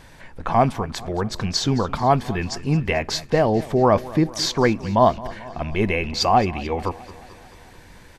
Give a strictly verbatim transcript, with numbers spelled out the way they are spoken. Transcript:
The Conference Board's Consumer Confidence Index fell for a fifth straight month amid anxiety over